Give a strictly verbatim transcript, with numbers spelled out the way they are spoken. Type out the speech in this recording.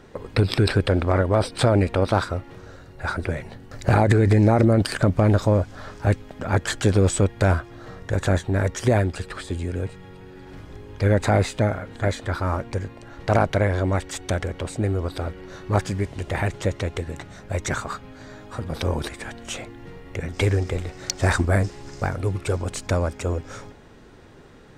төлөвлөлөхөд бараг бас цааны дулаахан сайхан байна. Аа тэгээд энэ нар мандал компанийнхоо ажилчид уусуудаа тэгээд цааш нь ажлын амжилт хүсэж ирээд тэгээд цаашдаа цаашдаа тэр дараа дараагийн марцтай тэгээд ус нэмэг болоод марц биднэртэй харьцаатай тэгээд байж явах холбоо гэж бодож байна. Тэгээд тэр үндэл сайхан байна. Баг нүгж бодтой болж явна.